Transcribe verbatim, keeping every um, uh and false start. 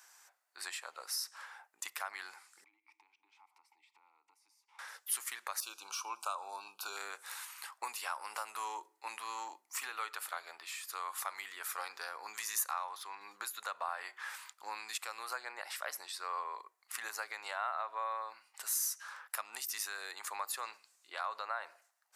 sicher, dass die Kamil, der schafft das nicht. Das ist zu viel passiert im Schulter und und ja, und dann du und du viele Leute fragen dich, so Familie, Freunde, und wie sieht's aus und bist du dabei? Und ich kann nur sagen, ja, ich weiß nicht, so viele sagen ja, aber das kam nicht diese Information, ja oder nein.